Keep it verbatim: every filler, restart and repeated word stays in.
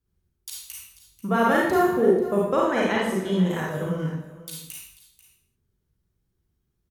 Baban Tanko babban mai arziki ne a garinmu.